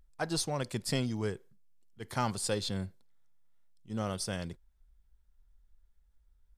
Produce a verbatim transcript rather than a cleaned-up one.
I just want to continue with the conversation. You know what I'm saying?